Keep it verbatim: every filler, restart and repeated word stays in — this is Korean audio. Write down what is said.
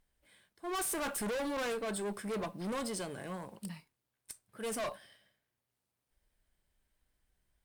토마스가 들어옴으로 해가지고 그게 막 무너지잖아요. 네. 그래서